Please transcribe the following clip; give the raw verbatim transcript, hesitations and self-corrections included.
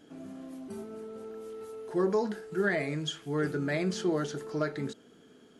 Corbelled drains were the main source of collecting